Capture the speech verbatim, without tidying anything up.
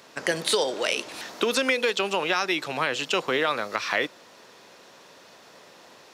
跟作为。独自面对种种压力，恐怕也是这回让两个孩子